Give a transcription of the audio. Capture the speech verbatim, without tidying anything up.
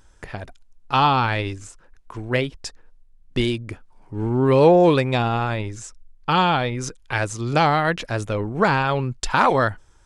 had eyes, great, big, rolling eyes, eyes as large as the round tower.